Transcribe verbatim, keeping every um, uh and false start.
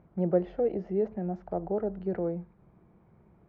небольшой известный Москва город герой.